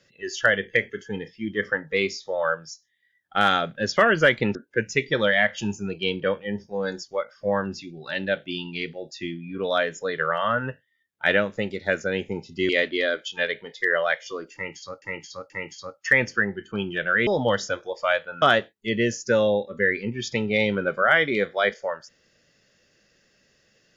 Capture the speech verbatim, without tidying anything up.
is try to pick between a few different base forms. Uh, as far as I can, particular actions in the game don't influence what forms you will end up being able to utilize later on. I don't think it has anything to do with the idea of genetic material actually trans trans trans transferring between generations. A little more simplified than that, but it is still a very interesting game, and the variety of life forms